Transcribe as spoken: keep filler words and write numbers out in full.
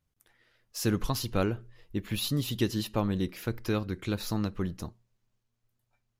C'est le principal et plus significatif parmi les facteurs de clavecin napolitain.